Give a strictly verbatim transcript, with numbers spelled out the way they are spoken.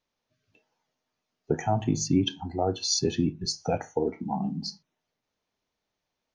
The county seat and largest city is Thetford Mines.